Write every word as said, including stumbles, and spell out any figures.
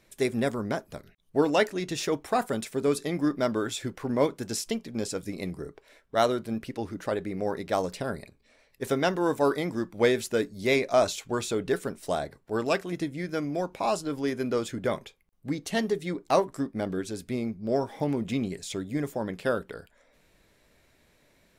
if they've never met them. We're likely to show preference for those in-group members who promote the distinctiveness of the in-group, rather than people who try to be more egalitarian. If a member of our in-group waves the "Yay us, we're so different" flag, we're likely to view them more positively than those who don't. We tend to view out-group members as being more homogeneous or uniform in character.